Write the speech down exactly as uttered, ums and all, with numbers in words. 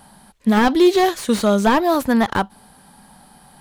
Najbližšie sú so zamilostnené a